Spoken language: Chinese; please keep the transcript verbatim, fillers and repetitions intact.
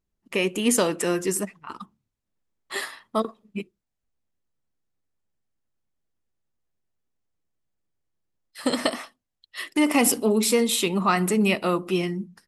给第一首歌就是好。OK，就开始无限循环在你的耳边。